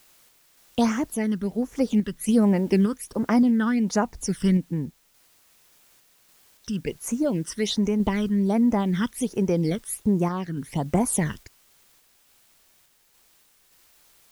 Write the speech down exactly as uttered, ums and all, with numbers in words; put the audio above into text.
Er hat seine beruflichen Beziehungen genutzt, um einen neuen Job zu finden. Die Beziehung zwischen den beiden Ländern hat sich in den letzten Jahren verbessert.